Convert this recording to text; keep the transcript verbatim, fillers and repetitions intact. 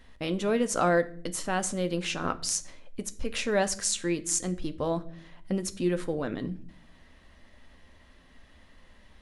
I enjoyed its art, its fascinating shops, its picturesque streets and people, and its beautiful women.